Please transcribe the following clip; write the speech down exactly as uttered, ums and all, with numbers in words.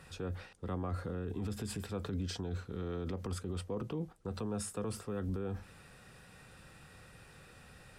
w ramach inwestycji strategicznych dla polskiego sportu. Natomiast starostwo jakby